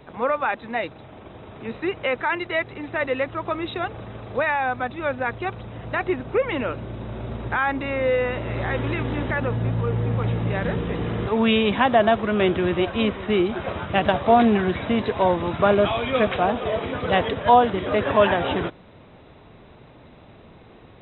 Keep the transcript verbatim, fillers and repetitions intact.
moreover at night. You see, a candidate inside the Electoral Commission where materials are kept, that is criminal. And uh, I believe these kind of people, people should be arrested. We had an agreement with the E C that upon receipt of ballot papers, that all the stakeholders should